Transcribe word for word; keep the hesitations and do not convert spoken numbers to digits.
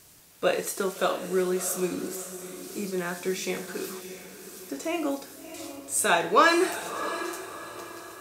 but it still felt really smooth even after shampoo. Detangled. Side one.